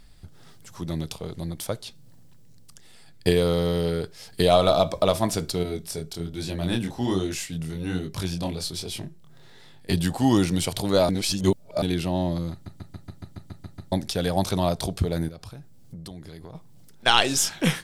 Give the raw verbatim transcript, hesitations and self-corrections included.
du coup, dans notre, dans notre fac. Et, euh, et à, la, à la fin de cette, de cette deuxième année, du coup, euh, je suis devenu président de l'association. Et du coup, euh, je me suis retrouvé à Neufchâteau, les gens euh, qui allaient rentrer dans la troupe l'année d'après, dont Grégoire. Nice.